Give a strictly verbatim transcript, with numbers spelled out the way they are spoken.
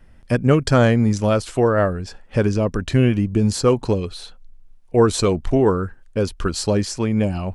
At no time these last four hours had his opportunity been so close, or so poor, as precisely now,